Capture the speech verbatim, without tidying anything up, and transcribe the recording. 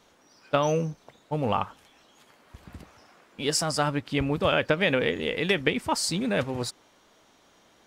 Então, vamos lá. E essas árvores aqui é muito... Olha, tá vendo? Ele, ele é bem facinho, né? Pra você